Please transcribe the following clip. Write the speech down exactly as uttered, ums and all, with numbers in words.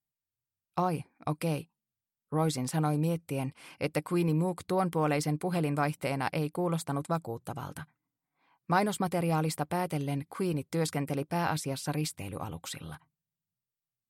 Ai, okei. Roisin sanoi miettien, että Queenie Mook tuonpuoleisen puhelinvaihteena ei kuulostanut vakuuttavalta. Mainosmateriaalista päätellen Queenie työskenteli pääasiassa risteilyaluksilla.